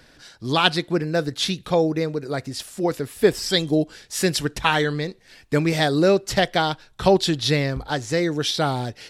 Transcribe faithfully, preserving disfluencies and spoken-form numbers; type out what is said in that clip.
Logic with another cheat code in with like his fourth or fifth single since retirement. Then we had Lil Tecca, Culture Jam, Isaiah Rashad,